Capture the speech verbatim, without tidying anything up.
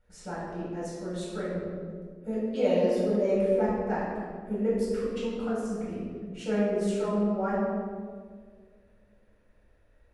slightly as for a spring. Her ears were laid flat back, her lips twitching constantly, showing the strong white